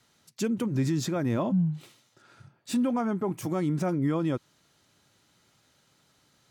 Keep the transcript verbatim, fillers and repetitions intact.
좀, 좀 늦은 시간이에요. 음. 신종감염병 중앙임상위원회